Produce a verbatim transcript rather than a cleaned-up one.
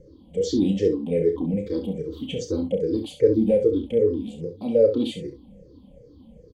Si legge in un breve comunicato dell'ufficio stampa dell'ex candidato del peronismo alla presidenza.